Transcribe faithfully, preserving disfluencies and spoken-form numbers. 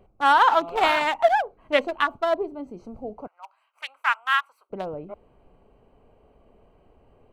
อ๋อโอเคเดี๋ยวชุด after พี่จะเป็นสีชมพูขนนกฟริ้งฟรังมากสุดๆไปเลย